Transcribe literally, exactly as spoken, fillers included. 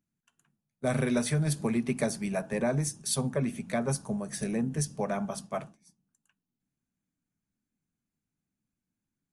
Las relaciones políticas bilaterales son calificadas como excelentes por ambas partes.